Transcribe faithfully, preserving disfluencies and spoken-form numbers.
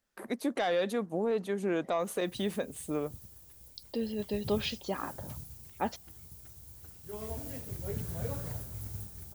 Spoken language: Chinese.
就感觉就不会就是当 C P 粉丝了。对对对，都是假的，而且。